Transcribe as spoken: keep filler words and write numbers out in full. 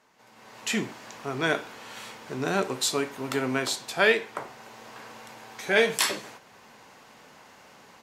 two on that. And that looks like we'll get them nice and tight. Okay.